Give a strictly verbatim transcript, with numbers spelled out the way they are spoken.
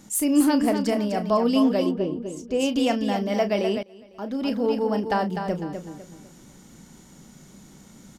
ಸಿಂಹಘರ್ಜನೆಯ ಬೌಲಿಂಗ್ಗಳಿಗೂ ಸ್ಟೇಡಿಯಂನ ನೆಲಗಳೇ ಅದುರಿ ಹೋಗುವಂತಾಗಿದ್ದವು.